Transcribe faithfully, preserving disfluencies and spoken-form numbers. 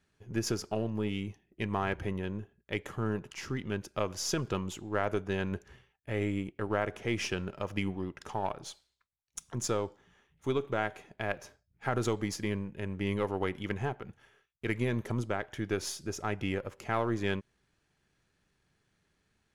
This is only, in my opinion, a current treatment of symptoms rather than a eradication of the root cause. And so if we look back at how does obesity and, and being overweight even happen, it again comes back to this, this idea of calories in,